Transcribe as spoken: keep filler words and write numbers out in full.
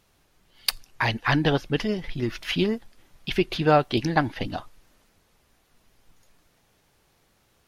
Ein anderes Mittel hilft viel effektiver gegen Langfinger.